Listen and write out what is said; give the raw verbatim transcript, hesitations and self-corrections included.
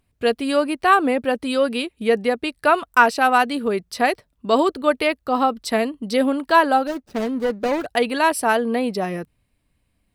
प्रतियोगितामे प्रतियोगी यद्यपि कम आशावादी होयत छथि, बहुत गोटेक कहब छनि जे हुनका लगैत छनि जे दौड़ अगिला साल नहि जायत।